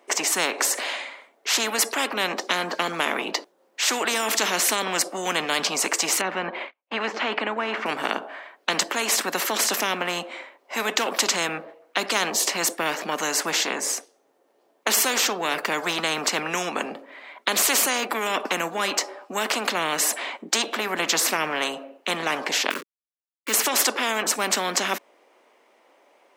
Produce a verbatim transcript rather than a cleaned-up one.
sixty-six. She was pregnant and unmarried. Shortly after her son was born in nineteen sixty-seven, he was taken away from her and placed with a foster family who adopted him against his birth mother's wishes. A social worker renamed him Norman, and Cissé grew up in a white, working-class, deeply religious family in Lancashire. His foster parents went on to have